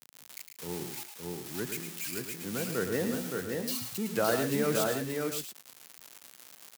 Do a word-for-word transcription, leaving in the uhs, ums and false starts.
Oh, oh, Richard, Richard. Remember him? Remember him? He died in the ocean. Died in the ocean.